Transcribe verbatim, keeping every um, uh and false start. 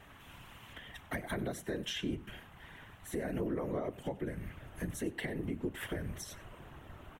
I understand sheep. They are no longer a problem, and they can be good friends.